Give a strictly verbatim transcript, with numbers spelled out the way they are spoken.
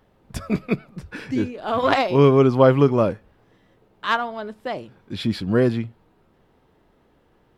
D O A. What, what does his wife look like? I don't want to say. Is she some Reggie?